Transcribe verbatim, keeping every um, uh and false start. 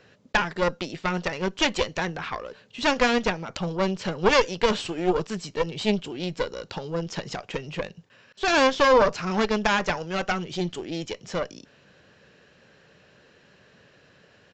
打个比方，讲一个最简单的好了，就像刚刚讲嘛，同温层，我有一个属于我自己的女性主义者的同温层小圈圈。虽然说我常常会跟大家讲，我们要当女性主义检测仪，